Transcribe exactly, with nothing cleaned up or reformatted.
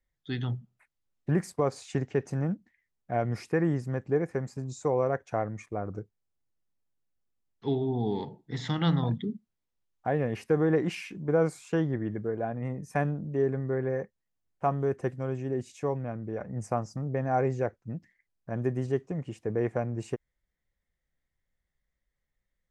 Duydum. Flixbus şirketinin e, müşteri hizmetleri temsilcisi olarak çağırmışlardı. Oo. E sonra ne oldu? Aynen işte böyle iş biraz şey gibiydi, böyle hani sen diyelim böyle tam böyle teknolojiyle iç içe olmayan bir insansın, beni arayacaktın. Ben de diyecektim ki işte beyefendi şey